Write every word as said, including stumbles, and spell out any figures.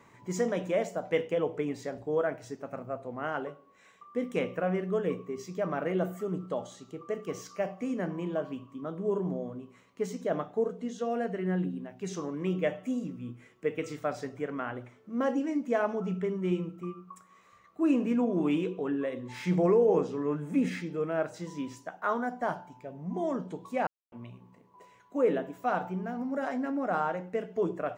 Ti sei mai chiesta perché lo pensi ancora anche se ti ha trattato male? Perché, tra virgolette, si chiama relazioni tossiche perché scatena nella vittima due ormoni che si chiama cortisolo e adrenalina, che sono negativi perché ci fanno sentire male, ma diventiamo dipendenti. Quindi lui, o il scivoloso, o il viscido narcisista, ha una tattica molto chiara in mente, quella di farti innamorare per poi trattenere